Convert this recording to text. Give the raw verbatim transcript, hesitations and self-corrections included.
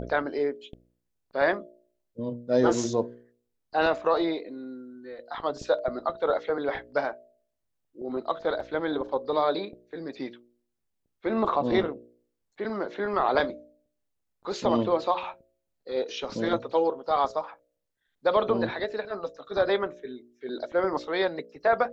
بتعمل ايه، فاهم؟ ايوه بالظبط. انا في رايي ان احمد السقا من اكتر الافلام اللي بحبها ومن اكتر الافلام اللي بفضلها ليه فيلم تيتو. فيلم خطير، فيلم فيلم عالمي، قصه مكتوبه صح، الشخصيه التطور بتاعها صح. ده برضو من الحاجات اللي احنا بنفتقدها دايما في في الافلام المصريه، ان الكتابه